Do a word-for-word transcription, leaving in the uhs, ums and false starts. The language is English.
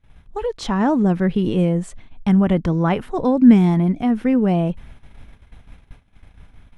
What a child lover he is, and what a delightful old man in every way.